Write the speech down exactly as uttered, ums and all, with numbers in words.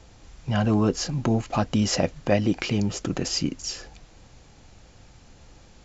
In other words, both parties have valid claims to the seats